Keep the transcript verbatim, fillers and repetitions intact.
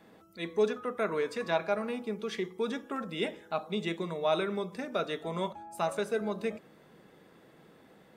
এই প্রজেক্টরটা রয়েছে, যার কারণেই কিন্তু সেই প্রজেক্টর দিয়ে আপনি যে কোনো ওয়ালের মধ্যে বা যে কোনো সারফেসের মধ্যে